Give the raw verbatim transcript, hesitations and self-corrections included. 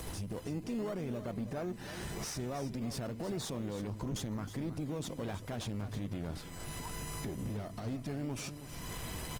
¿En qué lugares de la capital se va a utilizar? ¿Cuáles son los, los cruces más críticos o las calles más críticas? Eh, mira, ahí tenemos